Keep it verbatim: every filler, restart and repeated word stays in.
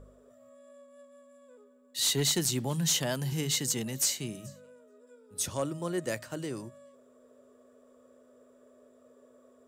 শেষে জীবন শ্যান হয়ে এসে জেনেছি, ঝলমলে দেখালেও